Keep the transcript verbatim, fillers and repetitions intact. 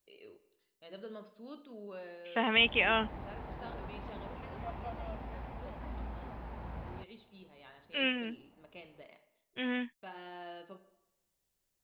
يعني تفضل مبسوط و فهماكي اه. مش عارف يشتغل- بيشغلوه حاجه معينه يحس بروحها اصلا ويعيش فيها، يعني عشان يعيش في امم. المكان ده يعني. امم. ف... ف